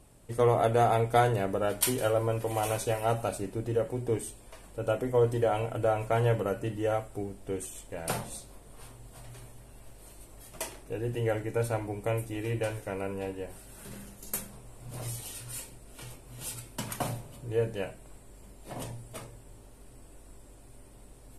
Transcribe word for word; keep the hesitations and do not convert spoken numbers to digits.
Kalau ada angkanya berarti elemen pemanas yang atas itu tidak putus, tetapi kalau tidak ada angkanya berarti dia putus, guys. Jadi tinggal kita sambungkan kiri dan kanannya aja. Lihat ya.